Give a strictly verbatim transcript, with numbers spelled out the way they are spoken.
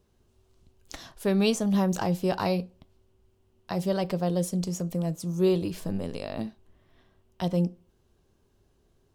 For me, sometimes I feel I I feel like if I listen to something that's really familiar, I think